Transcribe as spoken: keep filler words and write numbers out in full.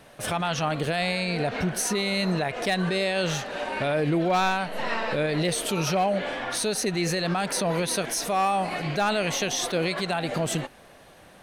Fromage en grains, la poutine, la canneberge, euh, l'oie, euh, l'esturgeon, ça, c'est des éléments qui sont ressortis forts dans la recherche historique et dans les consultations.